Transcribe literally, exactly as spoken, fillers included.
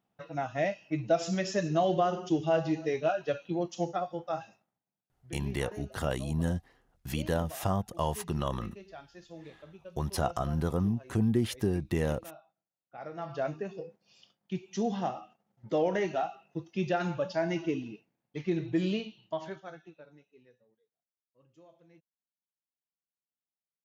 रखना है कि दस में से नौ बार चूहा जीतेगा, जबकि वो छोटा होता है। In der Ukraine wieder Fahrt aufgenommen. Unter anderem kündigte der कारण आप जानते हो कि चूहा दौड़ेगा खुद की जान बचाने के लिए, लेकिन बिल्ली पफे फरटी करने के लिए दौड़ेगा। और जो अपने